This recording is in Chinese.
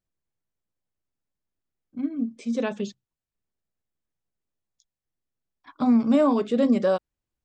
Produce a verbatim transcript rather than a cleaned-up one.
嗯，听起来非常。嗯，没有，我觉得你的